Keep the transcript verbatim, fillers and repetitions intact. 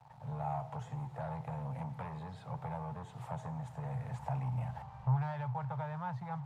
la possibilitat de que empreses, operadores, facin este, esta línia. Un aeropuerto que además sigan